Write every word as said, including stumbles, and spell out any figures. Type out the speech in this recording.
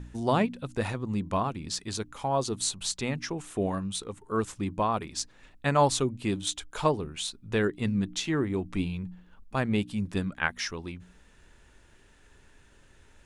Light of the heavenly bodies is a cause of substantial forms of earthly bodies, and also gives to colors their immaterial being by making them actually